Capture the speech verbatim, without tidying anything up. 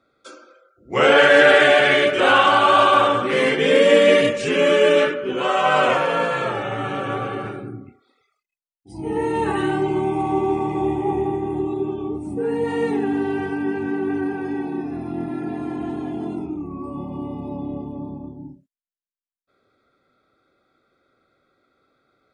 Way down in Egypt land,